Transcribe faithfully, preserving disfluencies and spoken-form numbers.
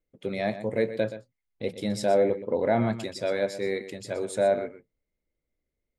oportunidades correctas es quien sabe los programas, quien sabe hacer, quien sabe usar